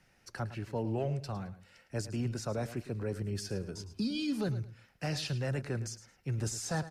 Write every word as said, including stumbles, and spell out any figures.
This country for a long time has been the South African Revenue Service, even as shenanigans in the S A P